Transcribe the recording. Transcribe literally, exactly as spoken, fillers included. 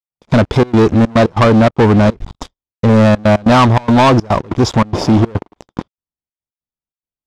kind of pave it and then let it harden up overnight. And uh, now I'm hauling logs out like this one you see here.